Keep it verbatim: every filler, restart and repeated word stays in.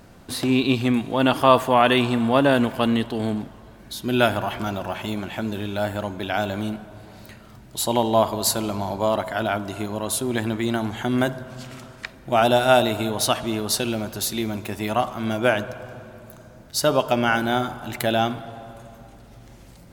نسيئهم ونخاف عليهم ولا نقنطهم. بسم الله الرحمن الرحيم. الحمد لله رب العالمين، وصلى الله وسلم وبارك على عبده ورسوله نبينا محمد وعلى آله وصحبه وسلم تسليما كثيرا. أما بعد، سبق معنا الكلام